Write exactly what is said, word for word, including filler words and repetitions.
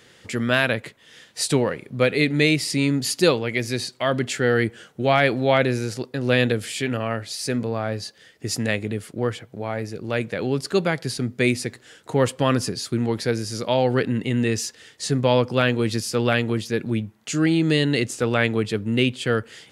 dramatic story, but it may seem still like, is this arbitrary? Why why does this land of Shinar symbolize this negative worship? Why is it like that? Well, let's go back to some basic correspondences. Swedenborg says this is all written in this symbolic language. It's the language that we dream in. It's the language of nature.